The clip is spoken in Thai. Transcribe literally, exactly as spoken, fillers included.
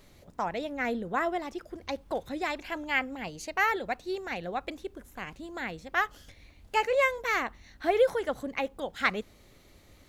ต่อได้ยังไงหรือว่าเวลาที่คุณไอโกะเขาย้ายไปทำงานใหม่ใช่ป่ะหรือว่าที่ใหม่หรือว่าเป็นที่ปรึกษาที่ใหม่ใช่ป่ะแกก็ยังแบบเฮ้ยได้คุยกับคุณไอโกะผ่านใน